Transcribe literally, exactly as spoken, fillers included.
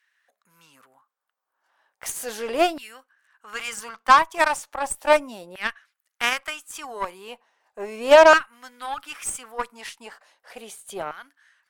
миру. К сожалению, в результате распространения этой теории вера многих сегодняшних христиан